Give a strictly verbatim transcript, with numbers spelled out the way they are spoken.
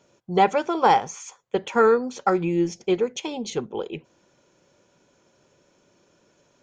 Nevertheless, the terms are used interchangeably.